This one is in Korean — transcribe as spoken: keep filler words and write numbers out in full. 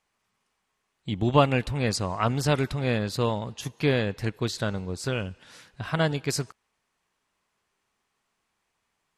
이 모반을 통해서, 암살을 통해서 죽게 될 것이라는 것을 하나님께서